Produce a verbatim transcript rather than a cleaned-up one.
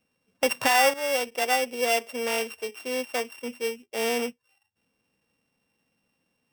It's probably a good idea to merge the two substances in